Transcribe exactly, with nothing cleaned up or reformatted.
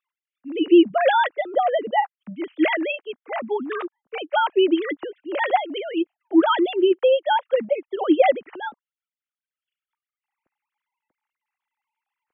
मिगी बड़ा चंगा लगदा जिसलै में किट्ठे बौह्ना ते काफी दियां चुस्कियां लैंदे होई उड़ानें गी टीका करदे त्रोइयै दिक्खना।